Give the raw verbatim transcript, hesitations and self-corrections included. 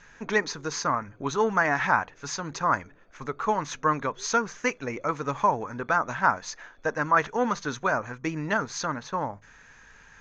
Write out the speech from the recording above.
glimpse of the sun was all Maia had for some time, for the corn sprung up so thickly over the hole and about the house that there might almost as well have been no sun at all.